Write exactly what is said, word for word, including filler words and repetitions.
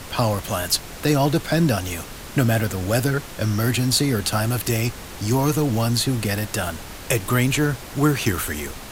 Power plants, they all depend on you. No matter the weather, emergency, or time of day, you're the ones who get it done. At Grainger, we're here for you